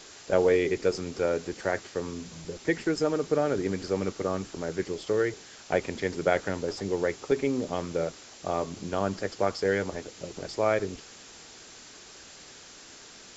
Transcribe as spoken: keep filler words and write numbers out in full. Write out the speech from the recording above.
That way it doesn't uh, detract from the pictures I'm going to put on or the images I'm going to put on for my visual story. I can change the background by single right-clicking on the um, non-text box area of my, of my slide and